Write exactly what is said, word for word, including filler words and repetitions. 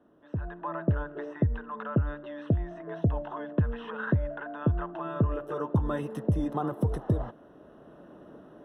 Visste det bara gröt, vi sitter några rödljus. Finns ingen stoppskylt, där vi kör skit. Bredda hundra på en rulle för att komma hit i tid. Mannen fuck it.